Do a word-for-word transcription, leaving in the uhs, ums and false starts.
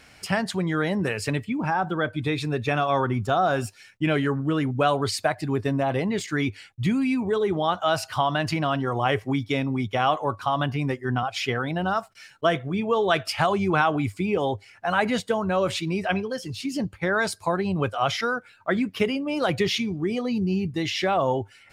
tense when you're in this. And if you have the reputation that Jenna already does, you know, you're really well respected within that industry. Do you really want us commenting on your life week in, week out, or commenting that you're not sharing enough? Like, we will like tell you how we feel. And I just don't know if she needs, I mean, listen, she's in Paris partying with Usher. Are you kidding me? Like, does she really need this show?